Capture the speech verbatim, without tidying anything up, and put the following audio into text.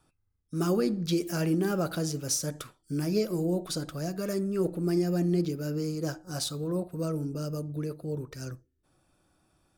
Mawejje alina abakazi basatu naye owookusatu ayagala nnyo okumanya banne gye babeera asobole okubalumba abagguleko olutalo.